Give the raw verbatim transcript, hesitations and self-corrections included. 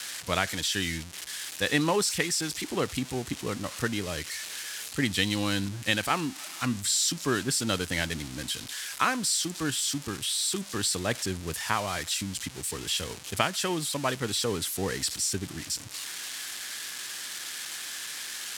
But I can assure you that in most cases, people are people. People are not pretty like pretty genuine. And if I'm I'm super, this is another thing I didn't even mention. I'm super, super, super selective with how I choose people for the show. If I chose somebody for the show, it's for a specific reason.